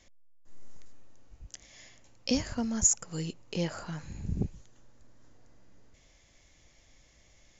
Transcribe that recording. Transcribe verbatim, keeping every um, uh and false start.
эхо москвы эхо